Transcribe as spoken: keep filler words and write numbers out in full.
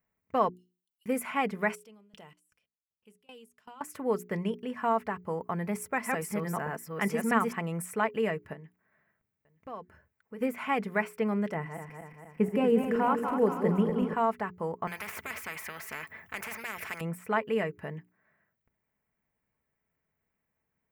Bob, with his head resting on the desk, his gaze cast towards the neatly halved apple on an espresso saucer and his mouth hanging slightly open. Bob, with his head resting on the desk, his gaze cast towards the neatly halved apple on an espresso saucer and his mouth hanging slightly open.